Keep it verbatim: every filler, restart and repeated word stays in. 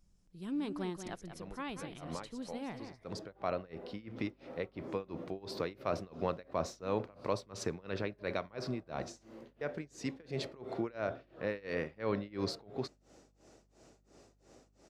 The young man glanced up in surprise and asked who was there. Estamos preparando a equipe, equipando o posto aí, fazendo alguma adequação para a próxima semana já entregar mais unidades. E a princípio a gente procura é, reunir os concursos